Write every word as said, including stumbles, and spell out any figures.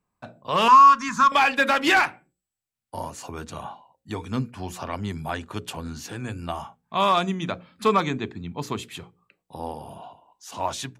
어디서 말대답이야? 아, 사회자, 여기는 두 사람이 마이크 전세 냈나? 아, 아닙니다. 전학연 대표님, 어서 오십시오. 어, 사십